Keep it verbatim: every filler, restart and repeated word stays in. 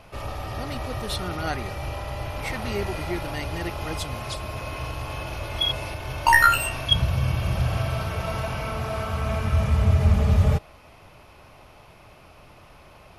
Let me put this on audio. You should be able to hear the magnetic resonance.